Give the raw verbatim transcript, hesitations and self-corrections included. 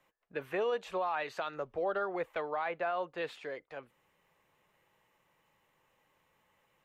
The village lies on the border with the Rydal district of